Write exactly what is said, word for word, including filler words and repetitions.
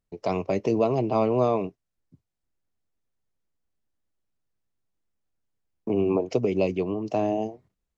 Cần phải tư vấn anh thôi đúng không? Ừ, mình có bị lợi dụng không ta?